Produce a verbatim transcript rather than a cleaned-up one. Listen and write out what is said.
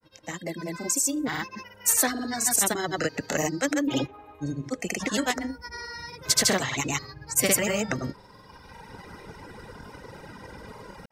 dan kemudian fungsinya sama-sama berperan penting untuk kehidupan. Contohnya, cerebrum.